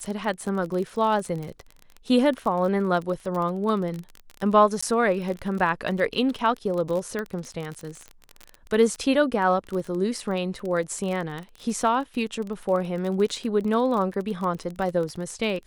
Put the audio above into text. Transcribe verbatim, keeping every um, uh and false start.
plots had had some ugly flaws in it. He had fallen in love with the wrong woman, and Baldassare had come back under incalculable circumstances. But as Tito galloped with a loose rein towards Siena, he saw a future before him in which he would no longer be haunted by those mistakes.